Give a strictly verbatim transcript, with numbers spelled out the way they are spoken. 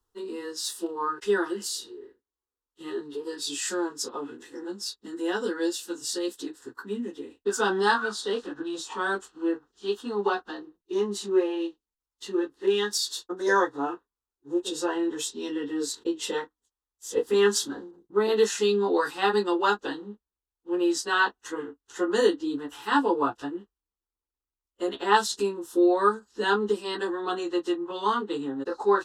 is for appearance and it is assurance of appearance, and the other is for the safety of the community. If I'm not mistaken, he's charged with taking a weapon into a to advanced America, which as I understand it is a Czech advancement, brandishing or having a weapon when he's not per- permitted to even have a weapon, and asking for them to hand over money that didn't belong to him. The court